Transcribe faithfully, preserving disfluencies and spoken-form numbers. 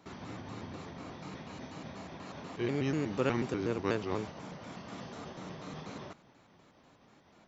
Тюмень — бренд Азербайджан.